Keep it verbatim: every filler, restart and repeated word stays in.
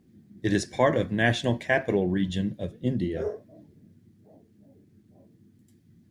It is part of National Capital Region of India.